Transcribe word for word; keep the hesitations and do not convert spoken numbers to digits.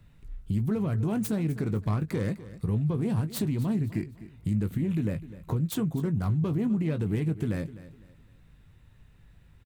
இவ்வளவு அட்வான்ஸா இருக்கிறத பார்க்க ரொம்பவே ஆச்சரியமா இருக்கு. இந்த ஃபீல்டுல கொஞ்சம் கூட நம்பவே முடியாத வேகத்துல